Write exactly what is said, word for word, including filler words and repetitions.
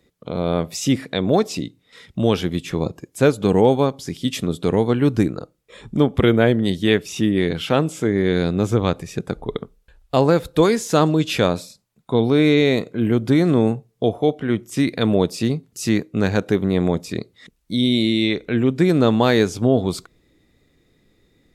е, всіх емоцій може відчувати, це здорова, психічно здорова людина. Ну, принаймні, є всі шанси називатися такою. Але в той самий час, коли людину охоплюють ці емоції, ці негативні емоції, і людина має змогу